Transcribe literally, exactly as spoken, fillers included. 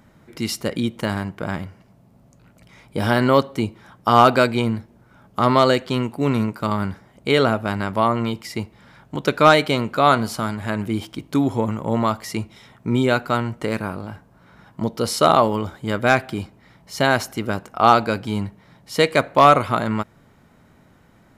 Egyptistä itään päin. Ja hän otti Agagin, Amalekin kuninkaan, elävänä vangiksi, mutta kaiken kansan hän vihki tuhon omaksi miakan terällä. Mutta Saul ja väki säästivät Agagin sekä parhaimmat